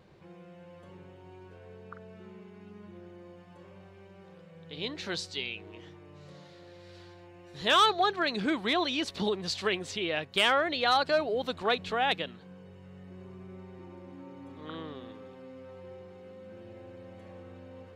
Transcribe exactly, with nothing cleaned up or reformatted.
Interesting. Now I'm wondering who really is pulling the strings here. Garen, Iago, or the Great Dragon? Hmm.